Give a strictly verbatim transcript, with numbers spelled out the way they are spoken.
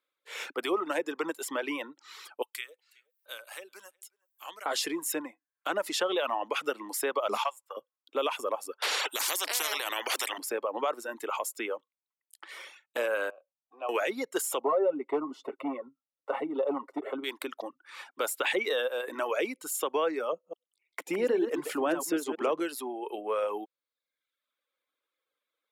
بدي أقول إنه هيدي البنت اسمها لين. أوكي هاي البنت عمرها عشرين سنة. أنا في شغلي أنا عم بحضر المسابقة لاحظتها. لا لحظة لحظة لاحظت شغلي أنا عم بحضر المسابقة، ما بعرف إذا أنت لاحظتيها. آه نوعية الصبايا اللي كانوا مشتركين، تحية لهم كتير حلوين كلكم، بس تحية آه نوعية الصبايا كتير الانفلونسرز وبلوجرز و, و...